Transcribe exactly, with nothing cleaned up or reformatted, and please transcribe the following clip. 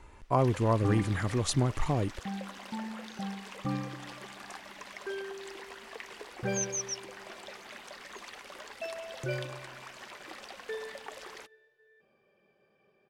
I would rather even have lost my pipe.